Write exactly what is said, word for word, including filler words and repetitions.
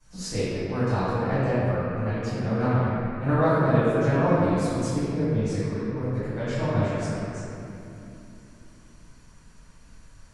State were adopted at Denver in nineteen oh nine and are recommended for general use when speaking of music with the conventional measure signs.